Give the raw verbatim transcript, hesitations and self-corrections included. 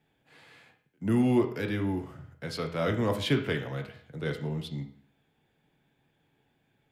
Nu er det jo... Altså, der er jo ikke nogen officiel plan om, at Andreas Mogensen